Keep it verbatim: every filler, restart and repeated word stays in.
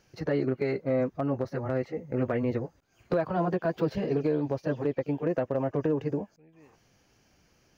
তাই এগুলোকে অন্য বস্তায় ভরা হয়েছে, এগুলো বাড়ি নিয়ে যাবো। তো এখন আমাদের কাজ চলছে, এগুলোকে বস্তায় ভরে প্যাকিং করে তারপর আমরা টোটোতে উঠিয়ে দেবো।